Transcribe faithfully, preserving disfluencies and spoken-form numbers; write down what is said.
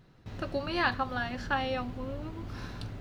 แต่กูไม่อยากทำร้ายใครอ่ะมึง